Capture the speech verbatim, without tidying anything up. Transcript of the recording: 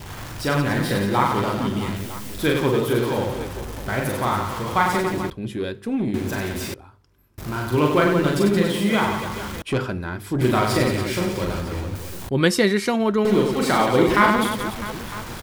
将男神拉回到地面。最后的最后，白子画和花千骨同学终于在一起了，满足了观众的精神需要，却很难复制到现实生活当中。我们现实生活中有不少维他不取。